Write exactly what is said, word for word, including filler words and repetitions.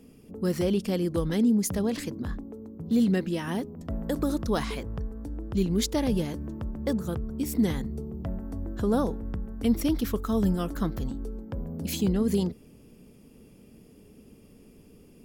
وذلك لضمان مستوى الخدمة. للمبيعات اضغط واحد، للمشتريات اضغط اثنان. Hello and thank you for calling our company. If you know the